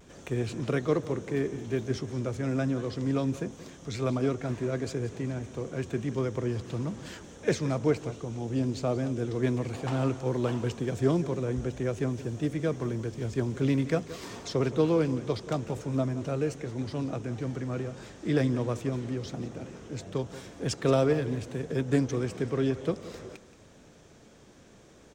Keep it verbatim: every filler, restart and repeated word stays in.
que es récord porque desde su fundación en el año dos mil once pues es la mayor cantidad que se destina a, esto, a este tipo de proyectos, ¿no? Es una apuesta, como bien saben, del Gobierno regional por la investigación, por la investigación científica, por la investigación clínica, sobre todo en dos campos fundamentales, que como son atención primaria y la innovación biosanitaria. Esto es clave en este, dentro de este proyecto.